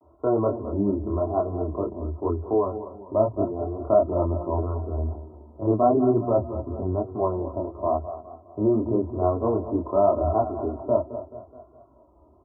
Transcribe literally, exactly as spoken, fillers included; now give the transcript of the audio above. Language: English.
very much amused at my having been put in forty-four, left me there and clapped me on the shoulder again, and invited me to breakfast with him next morning at ten o'clock, an invitation I was only too proud and happy to accept.